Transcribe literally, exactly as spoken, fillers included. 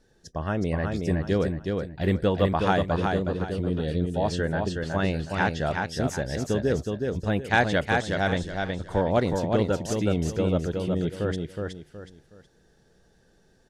It's behind me, and I just didn't do it. Do it. I didn't build up a hype. I didn't build up a community. I didn't foster it. And I've been playing catch up since then. I still do. Still do. I'm playing catch up versus having having a core audience. You build up steam. You build up a community first.